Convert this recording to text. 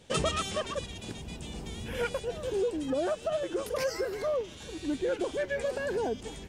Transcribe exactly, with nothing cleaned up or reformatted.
Banyak sekali gue panjang tuh. Gue kira dokternya patahkan.